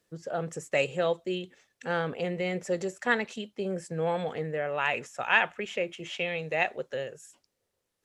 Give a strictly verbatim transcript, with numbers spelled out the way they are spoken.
um, to stay healthy, um, and then to just kind of keep things normal in their life. So I appreciate you sharing that with us.